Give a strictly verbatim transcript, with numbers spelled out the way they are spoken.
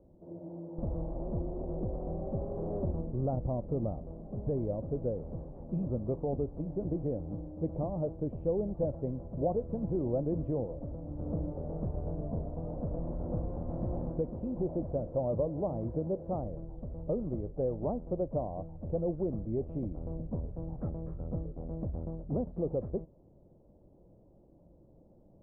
Lap after lap, day after day. Even before the season begins, the car has to show in testing what it can do and endure. The key to success, however, lies in the tires. Only if they're right for the car can a win be achieved. Let's look at big